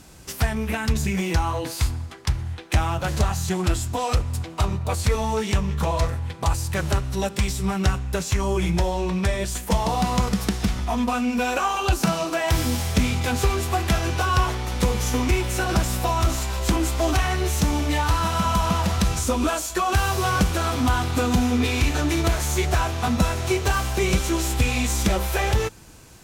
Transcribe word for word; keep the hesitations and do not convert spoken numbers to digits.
Fem grans ideals, cada classe un esport, amb passió i amb cor. Bàsquet, atletisme, natació i molt més fort. Amb banderoles al vent i cançons per cantar, tots units a l'esforç, junts podem somiar. Som l'escola Mata, Mata unida en diversitat, amb equitat i justícia fent